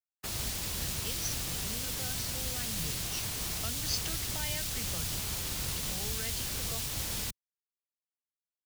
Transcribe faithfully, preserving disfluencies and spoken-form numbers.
is the universal language, understood by everybody, already forgotten.